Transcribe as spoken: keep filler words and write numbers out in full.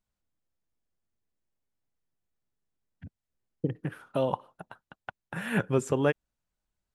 اه. بس والله